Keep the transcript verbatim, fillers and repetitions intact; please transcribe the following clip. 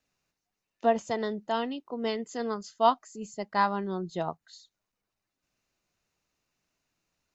Per Sant Antoni comencen els focs i s'acaben els jocs.